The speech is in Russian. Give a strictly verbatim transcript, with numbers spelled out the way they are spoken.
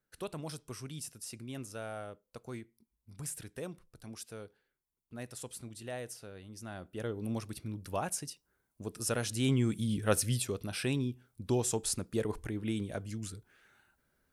Кто-то может пожурить этот сегмент за такой быстрый темп, потому что на это, собственно, уделяется, я не знаю, первые, ну, может быть, минут двадцать, вот зарождению и развитию отношений до, собственно, первых проявлений абьюза.